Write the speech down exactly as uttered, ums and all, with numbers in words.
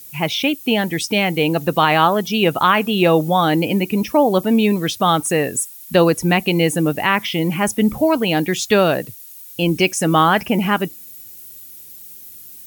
has shaped the understanding of the biology of I D O one in the control of immune responses, though its mechanism of action has been poorly understood. Indiximod can have a